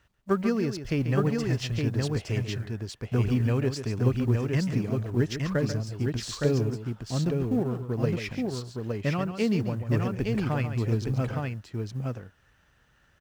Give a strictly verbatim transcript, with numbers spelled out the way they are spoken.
Vergilius paid no attention to this behavior, though he noticed they looked with envy on the rich presents he bestowed on the poorer relations, and on anyone who had been kind to his mother.